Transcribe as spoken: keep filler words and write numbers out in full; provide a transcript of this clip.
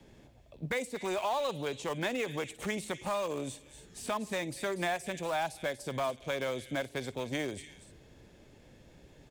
basically all of which, or many of which, presuppose something, certain essential aspects about Plato's metaphysical views.